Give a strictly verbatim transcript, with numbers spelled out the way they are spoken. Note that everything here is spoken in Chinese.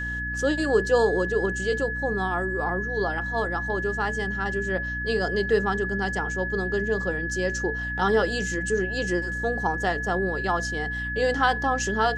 所以我就我就我直接就破门而入而入了，然后然后我就发现他就是那个那对方就跟他讲说不能跟任何人接触，然后要一直就是一直疯狂在在问我要钱，因为他当时他